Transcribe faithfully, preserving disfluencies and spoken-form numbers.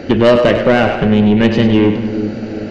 develop that craft? I mean, you mentioned you